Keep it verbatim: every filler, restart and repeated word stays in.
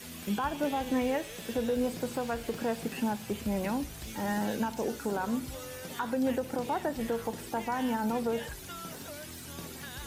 Bardzo ważne jest, żeby nie stosować supresji przy nadciśnieniu, na to uczulam, aby nie doprowadzać do powstawania nowych